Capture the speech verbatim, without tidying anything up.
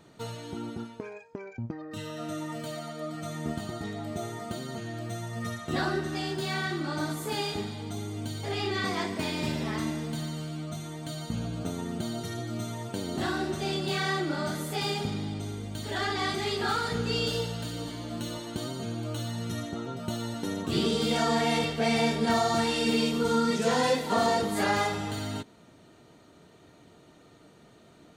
Non temiamo se trema la terra, non temiamo se crollano i monti. Dio è per noi rifugio e forza.